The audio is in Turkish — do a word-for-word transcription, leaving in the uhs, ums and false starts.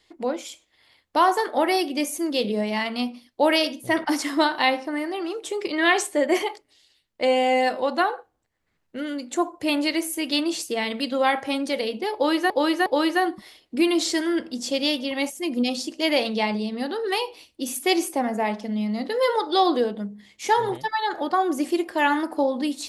Boş. Bazen oraya gidesim geliyor yani. Oraya gitsem acaba erken uyanır mıyım? Çünkü üniversitede e, odam hmm, çok penceresi genişti yani bir duvar pencereydi. O yüzden o yüzden o yüzden gün ışığının içeriye girmesini güneşlikle de engelleyemiyordum ve ister istemez erken uyanıyordum ve mutlu oluyordum. Şu Hı an hı. muhtemelen odam zifiri karanlık olduğu için